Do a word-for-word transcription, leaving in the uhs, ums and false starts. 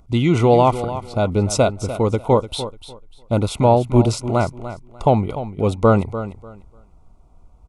The usual offerings had been set before the corpse, and a small Buddhist lamp, Tomyo, was burning.